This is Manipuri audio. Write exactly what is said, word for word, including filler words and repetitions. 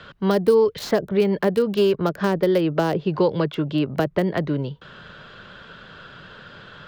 ꯃꯗꯨ ꯁꯛꯔꯤꯟ ꯑꯗꯨꯒꯤ ꯃꯈꯥꯗ ꯂꯩꯕ ꯍꯤꯒꯣꯛ ꯃꯆꯨꯒꯤ ꯕꯇꯟ ꯑꯗꯨꯅꯤ꯫